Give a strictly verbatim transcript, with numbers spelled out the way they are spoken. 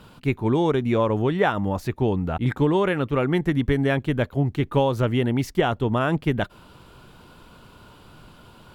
Che colore di oro vogliamo a seconda. Il colore naturalmente dipende anche da con che cosa viene mischiato, ma anche da